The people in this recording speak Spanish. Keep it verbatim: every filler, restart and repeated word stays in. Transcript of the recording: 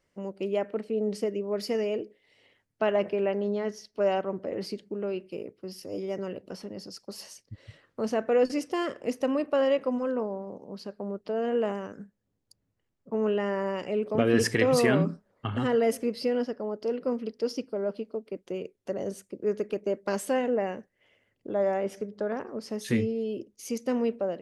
como que ya por fin se divorcia de él para que la niña s pueda romper el círculo y que, pues, a ella no le pasen esas cosas. O sea, pero sí está está muy padre cómo lo o sea, como toda la como la el La conflicto descripción, ajá, ajá. la descripción, o sea, como todo el conflicto psicológico que te transcri que te pasa la la escritora, o sea, Sí. sí sí está muy padre.